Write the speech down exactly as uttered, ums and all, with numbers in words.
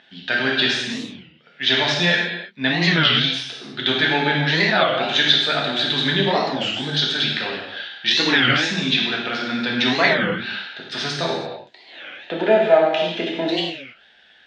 takhle těsný, že vlastně nemůžeme říct, kdo ty volby může vyhrát, protože přece, a ty už si to zmiňovala, průzkumy přece říkali, že to bude jasný, že bude prezidentem Joe Biden. Tak co se stalo? To bude velký teď